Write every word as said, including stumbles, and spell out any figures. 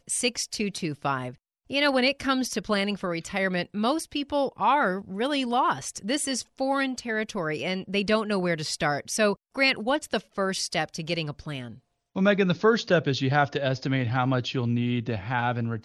six two two five. You know, when it comes to planning for retirement, most people are really lost. This is foreign territory, and they don't know where to start. So, Grant, what's the first step to getting a plan? Well, Megan, the first step is you have to estimate how much you'll need to have in re-